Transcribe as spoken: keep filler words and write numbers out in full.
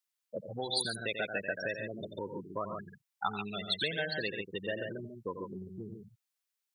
Tapos ng teka-teka segment ng COVID one, ang inyong explainer sa latest development program.